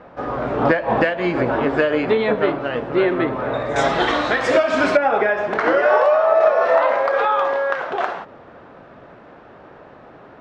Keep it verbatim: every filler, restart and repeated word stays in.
That, that easy. It's that easy. D M B. D M B. Thanks so much for this battle, guys.